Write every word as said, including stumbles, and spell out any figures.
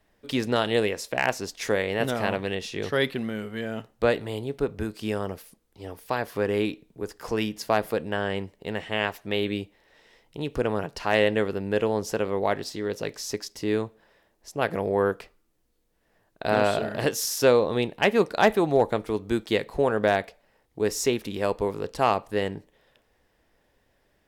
Buki's not nearly as fast as Trey, and that's no, kind of an issue. Trey can move, yeah. But, man, you put Buki on a, you know, five foot eight with cleats, five foot nine and a half maybe, and you put him on a tight end over the middle instead of a wide receiver, it's like six two. It's not going to work. Uh, no, so, I mean, I feel I feel more comfortable with Buki at cornerback with safety help over the top than